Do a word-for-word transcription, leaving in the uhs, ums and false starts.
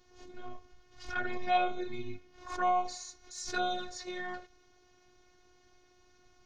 You know, I don't have any cross studs here.